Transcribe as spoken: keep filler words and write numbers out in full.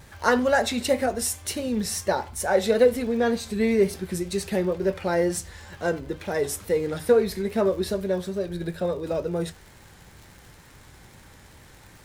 And we'll actually check out the team stats. Actually, I don't think we managed to do this because it just came up with the players, um, the players thing, and I thought he was going to come up with something else. I thought he was going to come up with like the most